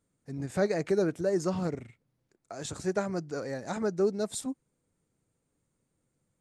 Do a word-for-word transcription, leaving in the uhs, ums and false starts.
ان فجأة كده بتلاقي ظهر شخصية احمد، يعني احمد داود نفسه.